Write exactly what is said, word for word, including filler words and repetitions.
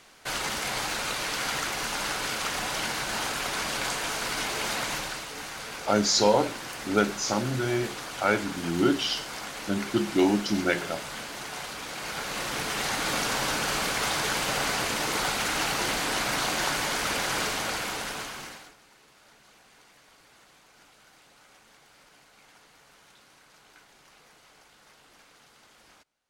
I thought that someday I'd be rich and could go to Mecca.